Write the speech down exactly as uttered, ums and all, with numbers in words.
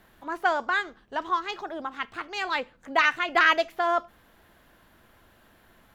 มาเสิร์ฟบ้างแล้วพอให้คนอื่นมาผัดผัดไม่อร่อยด่าใครด่าเด็กเสิร์ฟ